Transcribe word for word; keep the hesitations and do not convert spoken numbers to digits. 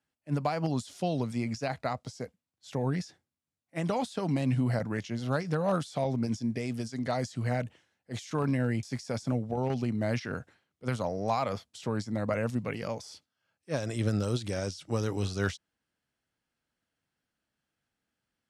And the Bible is full of the exact opposite stories. And also men who had riches, right? There are Solomons and Davids and guys who had extraordinary success in a worldly measure. But there's a lot of stories in there about everybody else. Yeah, and even those guys, whether it was their